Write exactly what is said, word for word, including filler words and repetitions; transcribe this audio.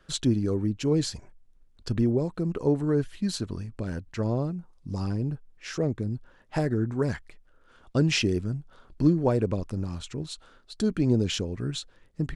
studio rejoicing, to be welcomed over effusively by a drawn, lined, shrunken, haggard wreck, unshaven, blue-white about the nostrils, stooping in the shoulders, and